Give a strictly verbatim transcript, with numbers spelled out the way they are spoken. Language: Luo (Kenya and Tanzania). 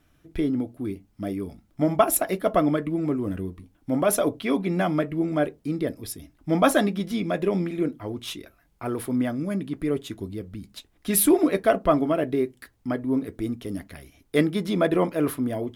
piny mokwe mayom. Mombasa e kapango maduong' maluwo Nairobi. Mombasa okiewo gi nam maduong' mar Indian Ocean. Mombasa nigi ji madirom milion auchiel, alufu mia ang'wen gi piero ochiko gi abich. Kisumu e kar pango mar adek maduong' e piny Kenya kae. En gi ji madirom elfu mia